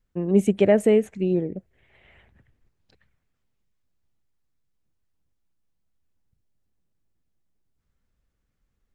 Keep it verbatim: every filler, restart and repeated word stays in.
Ni siquiera sé describirlo.